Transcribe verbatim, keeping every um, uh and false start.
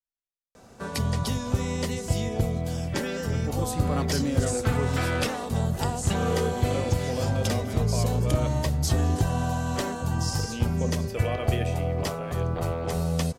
Pokusím pana premiéra o odpověď. Odpoledne, dámy a pánové. První informace, vláda běží, vláda jedná.